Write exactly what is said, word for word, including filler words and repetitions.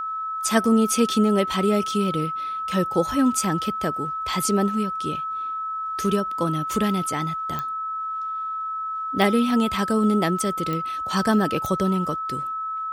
자궁이 제 기능을 발휘할 기회를 결코 허용치 않겠다고 다짐한 후였기에 두렵거나 불안하지 않았다. 나를 향해 다가오는 남자들을 과감하게 걷어낸 것도